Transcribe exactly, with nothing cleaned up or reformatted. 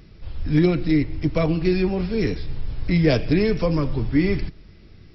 Διότι υπάρχουν και δύο μορφές. Οι γιατροί, οι φαρμακοποιοί,